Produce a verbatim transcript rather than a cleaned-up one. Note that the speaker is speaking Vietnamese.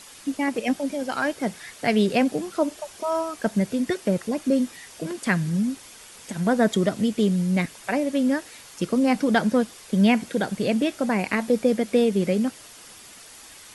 Thực ra thì em không theo dõi thật, tại vì em cũng không không có cập nhật tin tức về Blackpink, cũng chẳng chẳng bao giờ chủ động đi tìm nhạc Blackpink nữa, chỉ có nghe thụ động thôi. Thì nghe thụ động thì em biết có bài a pê tê pê tê gì đấy nó